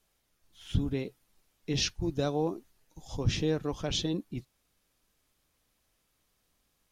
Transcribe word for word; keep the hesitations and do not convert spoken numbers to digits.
Zure esku dago Joxe Rojasen hitza.